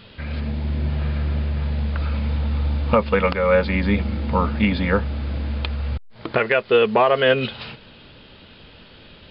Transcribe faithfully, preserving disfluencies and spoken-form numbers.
Hopefully it'll go as easy or easier. I've got the bottom end